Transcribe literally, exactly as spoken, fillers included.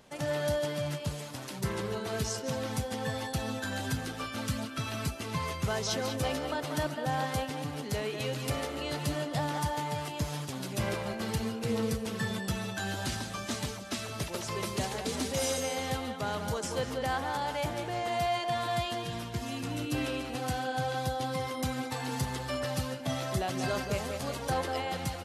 Và trong ánh mắt lấp lánh lời yêu thương yêu thương ai ngập ngừng. Mùa xuân đã đến bên em và mùa xuân đã đến bên anh thì thầm làm gió khẽ vuốt tóc em.